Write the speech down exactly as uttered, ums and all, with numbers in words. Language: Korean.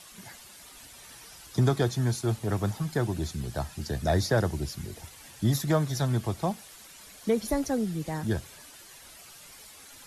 김덕기 아침 뉴스 여러분 함께하고 계십니다. 이제 날씨 알아보겠습니다. 이수경 기상 리포터. 네, 기상청입니다. 예.